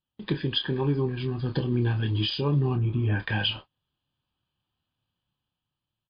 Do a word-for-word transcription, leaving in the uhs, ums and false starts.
que fins que no li donés una determinada lliçó no aniria a casa.